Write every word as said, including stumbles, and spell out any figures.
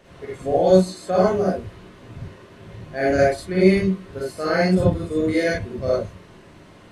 It was star night, and I explained the signs of the zodiac to her.